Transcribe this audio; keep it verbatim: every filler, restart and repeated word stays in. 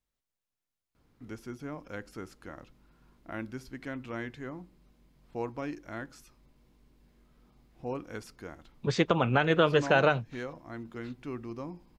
This is your x square, and this we can write here four by x whole square. Mesti temenan itu sampai so sekarang. Here I'm going to do the